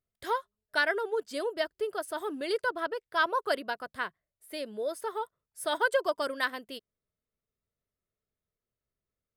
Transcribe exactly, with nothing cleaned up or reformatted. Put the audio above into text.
ଠ, କାରଣ ମୁଁ ଯେଉଁ ବ୍ୟକ୍ତିଙ୍କ ସହ ମିଳିତ ଭାବେ କାମ କରିବା କଥା, ସେ ମୋ ସହ ସହଯୋଗ କରୁନାହାନ୍ତି।